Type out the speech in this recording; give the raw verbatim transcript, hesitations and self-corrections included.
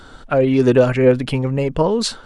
Are you the daughter of the King of Naples?